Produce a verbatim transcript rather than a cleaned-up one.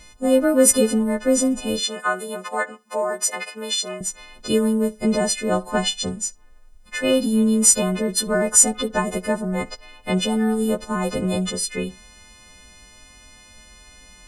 Labor was given representation on the important boards and commissions dealing with industrial questions. Trade union standards were accepted by the government and generally applied in industry.